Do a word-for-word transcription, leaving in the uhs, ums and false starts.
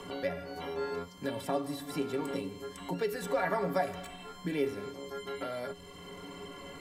Pera. Não, saldo insuficiente, eu não tenho. Competição escolar, vamos, vai. Beleza. Uh...